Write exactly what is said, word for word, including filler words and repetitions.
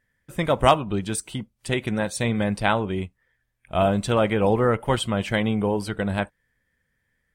I think I'll probably just keep taking that same mentality uh, until I get older. Of course, my training goals are going to have